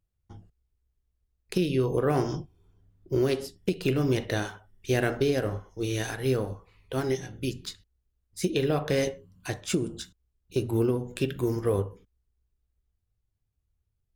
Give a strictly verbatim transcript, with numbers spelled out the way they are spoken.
Ki yo rom, ngwec pi kilomita pyerabiro wiye aryo tone abic ci iloke acuc igulu Kitgum Road.